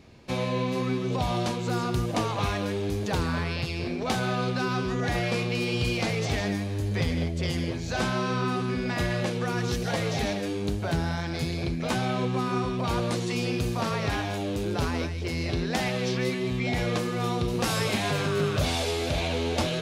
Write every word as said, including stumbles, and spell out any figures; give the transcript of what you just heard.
Falls upon dying world of radiation, victims of man frustration, burning global poverty fire like electric fuel.